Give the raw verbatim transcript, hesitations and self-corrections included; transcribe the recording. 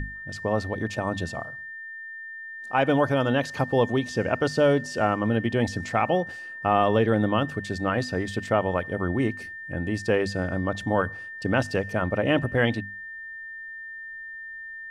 as well as what your challenges are. I've been working on the next couple of weeks of episodes. Um, I'm going to be doing some travel uh, later in the month, which is nice. I used to travel like every week, and these days uh, I'm much more domestic, um, but I am preparing to